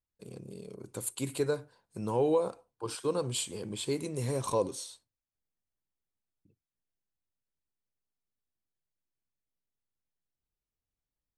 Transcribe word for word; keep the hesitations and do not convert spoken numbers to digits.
يعني تفكير كده ان هو برشلونة مش يعني مش هي دي النهاية خالص.